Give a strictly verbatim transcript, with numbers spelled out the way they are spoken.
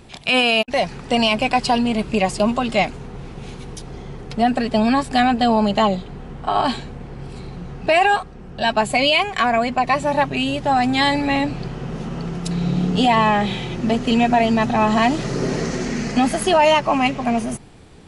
Eh, tenía que cachar mi respiración porque de entre tengo unas ganas de vomitar. Oh. Pero la pasé bien. Ahora voy para casa rapidito a bañarme y a vestirme para irme a trabajar. No sé si vaya a comer porque no sé si